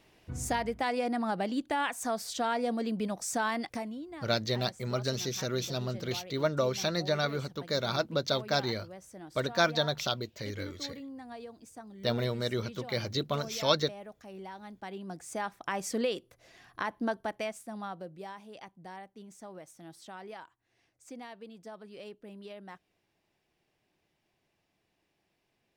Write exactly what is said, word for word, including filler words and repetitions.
Sa detalye ng mga balita, sa Australia muling binuksan kanina. રાજ્યના emergency સર્વિસના મંત્રી Steven ડોવસને જણાવ્યું હતું કે રાહત બચાવ કાર્ય પડકારજનક સાબિત થઈ રહ્યું છે. તેમણે ઉમેર્યું હતું કે હજી પણ સો જેટલા kailangan pa ring mag-self-isolate at magpa-test ng mga babiyahe at darating sa Western Australia. Sinabi ni W A Premier Mac